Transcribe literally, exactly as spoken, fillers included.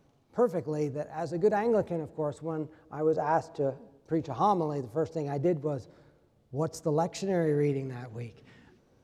perfectly that as a good Anglican, of course, when I was asked to preach a homily, the first thing I did was, what's the lectionary reading that week?